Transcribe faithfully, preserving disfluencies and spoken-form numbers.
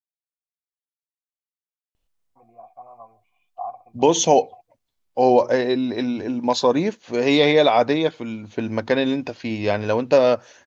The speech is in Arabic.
ايه عشان انا مش عارف بص، الدنيا. هو هو ال- ال- المصاريف هي هي العادية في ال- في المكان اللي انت فيه. يعني لو انت